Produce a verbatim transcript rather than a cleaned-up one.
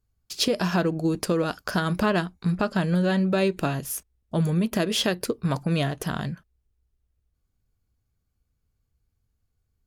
kye aha ruguuto rwa Kampala mpaka Northern Bypass omu mita bishatu makumi ataano.